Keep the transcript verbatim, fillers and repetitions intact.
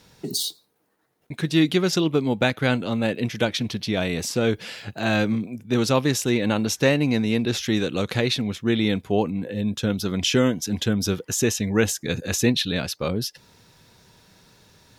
Could you give us a little bit more background on that introduction to G I S? So um, there was obviously an understanding in the industry that location was really important in terms of insurance, in terms of assessing risk, essentially, I suppose.